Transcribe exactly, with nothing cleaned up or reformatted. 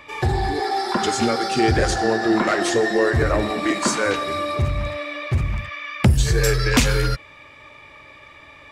Just another kid that's going through life, so worried that I won't be accepted. Said that.